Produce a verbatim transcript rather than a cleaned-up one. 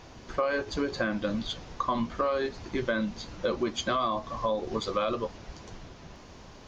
Prior to attendance, comprised events at which no alcohol was available.